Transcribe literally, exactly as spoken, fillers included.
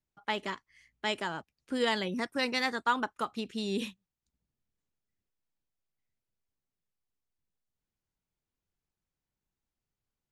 ไปกับ ไปกับแบบเพื่อน อะไรอย่างเงี้ย ถ้าเพื่อนก็น่าจะต้องแบบเกาะพีพี